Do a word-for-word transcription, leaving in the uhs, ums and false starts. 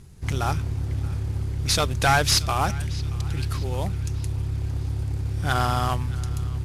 We saw the dive spot. Pretty cool. Um,